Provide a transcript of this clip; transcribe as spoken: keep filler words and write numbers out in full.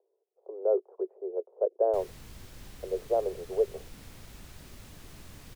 some notes which he had set down, and examined his witness.